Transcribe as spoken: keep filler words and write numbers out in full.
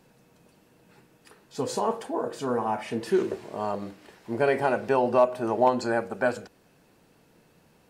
So soft Torics are an option too. Um, I'm going to kind of build up to the ones that have the best